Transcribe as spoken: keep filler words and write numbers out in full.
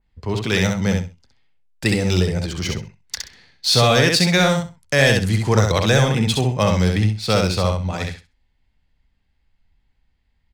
påske længere, men det er en længere diskussion. Så jeg tænker, at vi kunne da godt lave en intro, og med vi, så er det så mig.